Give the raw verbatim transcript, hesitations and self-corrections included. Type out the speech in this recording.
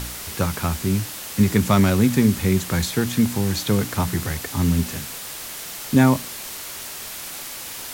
dot coffee, and you can find my LinkedIn page by searching for Stoic Coffee Break on LinkedIn. Now,